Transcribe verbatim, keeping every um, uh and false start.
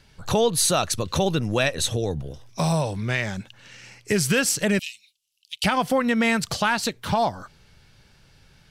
Cold sucks, but cold and wet is horrible. Oh, man. Is this anything? California man's classic car